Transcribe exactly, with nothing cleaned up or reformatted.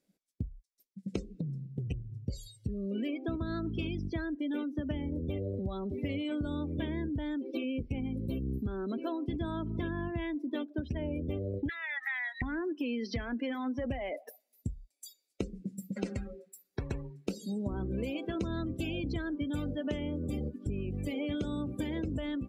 Two little monkeys jumping on the bed. One fell off and bumped his head. Mama called the doctor and the doctor said, "No, no, monkeys jumping on the bed." One little monkey jumping on the bed. He fell off and bumped